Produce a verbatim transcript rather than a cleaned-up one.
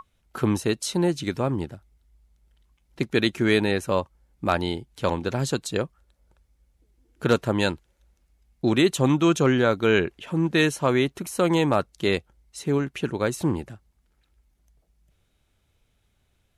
금세 친해지기도 합니다. 특별히 교회 내에서 많이 경험들 하셨지요? 그렇다면 우리의 전도 전략을 현대사회의 특성에 맞게 세울 필요가 있습니다.